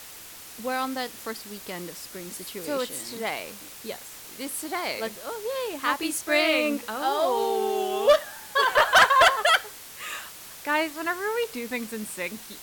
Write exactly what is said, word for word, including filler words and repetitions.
We're on that first weekend of spring situation. So it's today. Yes. It's today. Let's, oh, yay. Happy, Happy spring. spring. Oh. oh. Guys, whenever we do things in sync,